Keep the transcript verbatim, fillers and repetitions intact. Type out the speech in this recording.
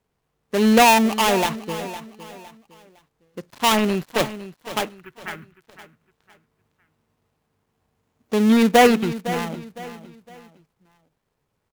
The long eyelashes, the tiny fists tightly clenched, the new baby smell,